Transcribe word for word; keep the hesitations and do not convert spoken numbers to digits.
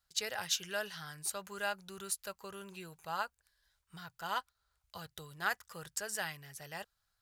चेर आशिल्लो ल्हानसो बुराक दुरुस्त करून घेवपाक म्हाका अतोनात खर्च जायना जाल्यार